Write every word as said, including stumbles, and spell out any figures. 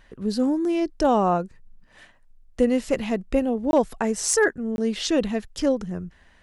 It was only a dog. Then if it had been a wolf, I certainly should have killed him.